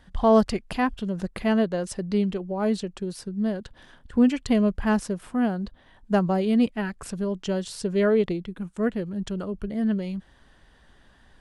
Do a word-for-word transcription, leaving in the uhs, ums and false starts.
The politic captain of the candidates had deemed it wiser to submit to entertain a passive friend than by any acts of ill-judged severity to convert him into an open enemy.